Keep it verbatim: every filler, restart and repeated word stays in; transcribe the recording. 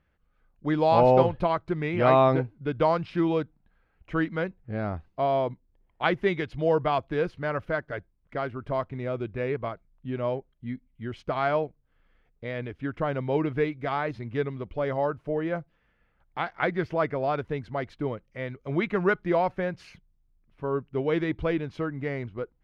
We lost Old, Don't Talk to Me. Young. I, the, the Don Shula treatment. Yeah. Um, I think it's more about this. Matter of fact, I guys were talking the other day about, you know, you your style, and if you're trying to motivate guys and get them to play hard for you, I, I just like a lot of things Mike's doing. And, and we can rip the offense for the way they played in certain games, but